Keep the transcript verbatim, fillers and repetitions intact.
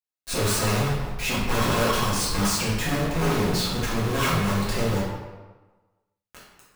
So saying, she pointed out to the spinster two pails which were lying on the table.